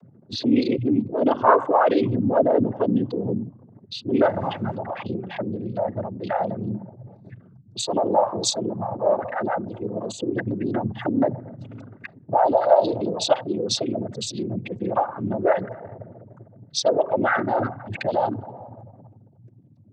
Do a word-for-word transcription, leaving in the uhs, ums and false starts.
بسم الله أخاف عليهم ولا يحدثهم. بسم الله الرحمن الرحيم. الحمد لله رب العالمين، صلى الله وسلم وبارك على عبده ورسوله نبينا محمد وعلى آله وصحبه وسلم تسليما كثيرا. أما بعد، سبق معنا الكلام